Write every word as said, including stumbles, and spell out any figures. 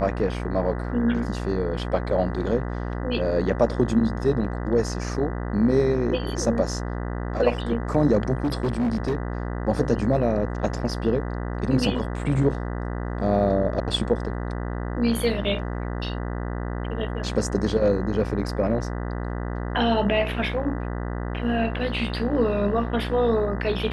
Marrakech, au Maroc, Mmh mh. qui fait, heu, je sais pas quarante degrés, Oui. heu, il y a pas trop d'humidité donc ouais, c'est chaud, mais C'est ça chaud. passe. Alors que OK. quand il y a beaucoup trop d'humidité, bah, en fait, tu as du mal à à transpirer et donc c'est Oui. encore plus dur à à supporter. Oui, c'est vrai. C'est vrai, c'est Je sais vrai. pas si tu as déjà déjà fait l'expérience? Ah bah, franchement, pas pas du tout, heu, moi franchement, heu, quand il fait